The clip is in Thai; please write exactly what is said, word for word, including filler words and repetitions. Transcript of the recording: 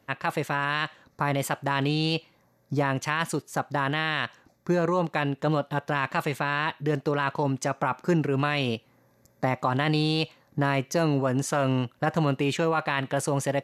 หักค่าไฟฟ้าภายในสัปดาห์นี้อย่างช้าสุดสัปดาห์หน้าเพื่อร่วมกันกำหนดอัตราค่าไฟฟ้าเดือนตุลาคมจะปรับขึ้นหรือไม่แต่ก่อนหน้านี้นายเจิ้งเหวินเซิงรัฐมนตรีช่วยว่าการกระทรวงเศรษฐ